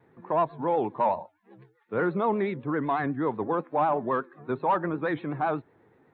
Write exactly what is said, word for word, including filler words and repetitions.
Across roll call. There's no need to remind you of the worthwhile work this organization has